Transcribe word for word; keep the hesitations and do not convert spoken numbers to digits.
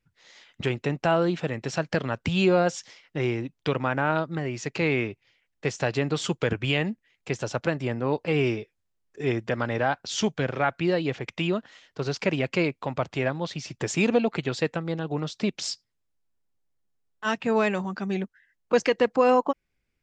Yo he intentado diferentes alternativas. Eh, tu hermana me dice que te está yendo súper bien, que estás aprendiendo eh, eh, de manera súper rápida y efectiva. Entonces quería que compartiéramos y si te sirve lo que yo sé también algunos tips. Ah, qué bueno, Juan Camilo. Pues, ¿qué te puedo contar?